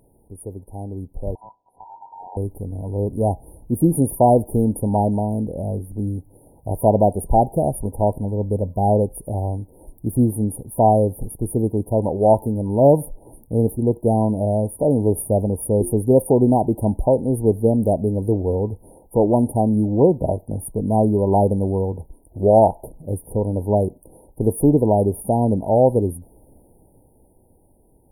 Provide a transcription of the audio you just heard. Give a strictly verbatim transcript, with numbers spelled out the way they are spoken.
specific time to be present. And uh, Lord, yeah, Ephesians five came to my mind as we uh, thought about this podcast. We're talking a little bit about it. Um, Ephesians five specifically talking about walking in love. And if you look down, uh, starting verse seven or so, it says, "Therefore do not become partners with them that being of the world. For at one time you were darkness, but now you are light in the world. Walk as children of light. For the fruit of the light is found in all that is